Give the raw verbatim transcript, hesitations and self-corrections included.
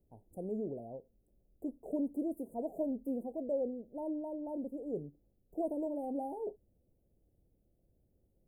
อ่ะฉันไม่อยู่แล้วคือคุณคิดดูสิครับว่าคนจีนเขาก็เดินล่อนล่อนล่อนไปที่อื่นทั่วทั้งโรงแรมแล้ว